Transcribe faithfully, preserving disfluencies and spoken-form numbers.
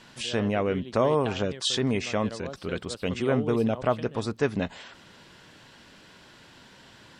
Zawsze miałem to, że trzy miesiące, które tu spędziłem, były naprawdę pozytywne.